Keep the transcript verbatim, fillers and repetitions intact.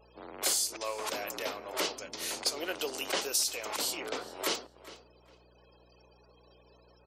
slow that down a little bit. So I'm going to delete this down here.